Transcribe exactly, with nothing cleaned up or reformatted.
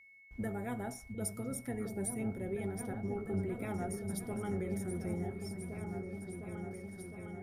De vegades, les coses que des de sempre havien estat molt complicades es tornen ben senzilles.